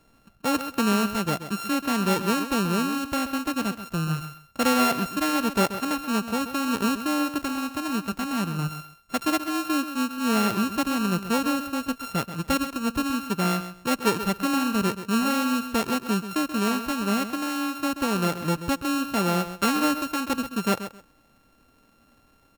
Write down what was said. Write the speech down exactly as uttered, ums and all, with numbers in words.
大きく値を下げ、いっしゅうかんで よんてんよんにパーセント 下落しています。これはイスラエルとハマスの攻勢に影響を受けたものとの見方もあります。はちがつにじゅういちにちにはインサリアムの共同創設者ビタリス・ブテリン氏が約ひゃくまんドル、日本円にして約いちおくよんせんごひゃくまんえん相当のろっぴゃくイーサを暗号資産取引所